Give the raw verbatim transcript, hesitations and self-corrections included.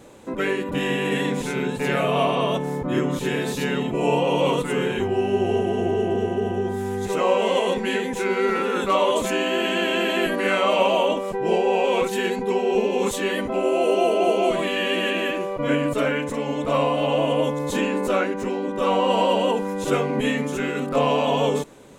被钉十架，流血洗我罪污，生命之道奇妙，我今笃信不疑。美在主道，奇在主道，生命之道。